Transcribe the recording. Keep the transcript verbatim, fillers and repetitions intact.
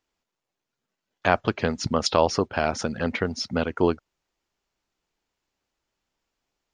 Applicants must also pass an entrance medical exam.